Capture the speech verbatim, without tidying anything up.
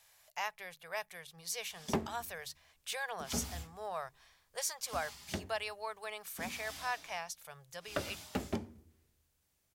Actors, directors, musicians, authors, journalists, and more. Listen to our Peabody Award-winning Fresh Air podcast from W H...